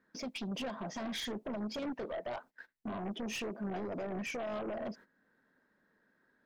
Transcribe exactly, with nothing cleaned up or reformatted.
一些品质好像是不能兼得的。嗯，就是可能有的人说我